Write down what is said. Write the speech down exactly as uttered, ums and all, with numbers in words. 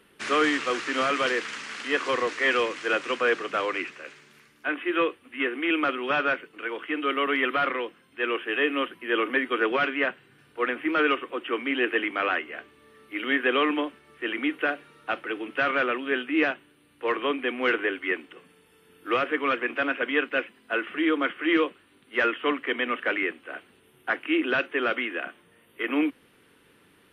Soy Faustino Álvarez, viejo rockero de la tropa de protagonistas. Han sido diez mil madrugadas recogiendo el oro y el barro de los serenos y de los médicos de guardia por encima de los ocho miles del Himalaya. Y Luis del Olmo se limita a preguntarle a la luz del día por dónde muerde el viento. Lo hace con las ventanas abiertas al frío más frío y al sol que menos calienta. Aquí late la vida, en un